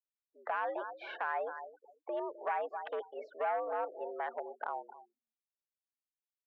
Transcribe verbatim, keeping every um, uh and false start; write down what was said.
Garlic chives steamed rice cake is well known in my hometown.